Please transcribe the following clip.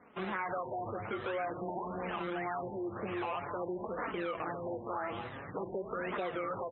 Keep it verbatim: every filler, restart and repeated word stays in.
and have a bunch of people like me and who can also be pursued on this, like, with the things that